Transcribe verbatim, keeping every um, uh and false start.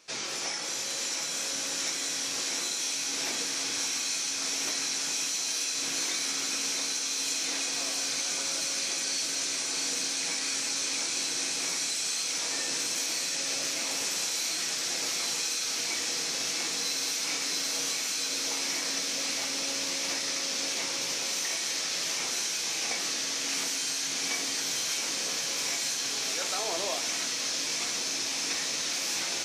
挡我路。